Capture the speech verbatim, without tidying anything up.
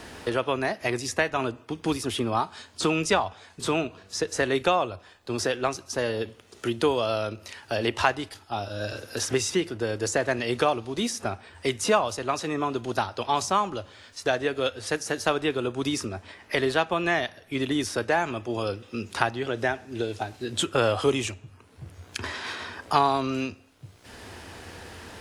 Les Japonais existaient dans le bouddhisme chinois. Zhong Jiao, Zhong, c'est l'école, donc c'est plutôt euh, les pratiques euh, spécifiques de, de certaines écoles bouddhistes. Et Jiao, c'est l'enseignement de Bouddha. Donc ensemble, c'est-à-dire que ça veut dire que le bouddhisme et les Japonais utilisent ce terme pour euh, traduire le terme, le, enfin, euh, religion. Um,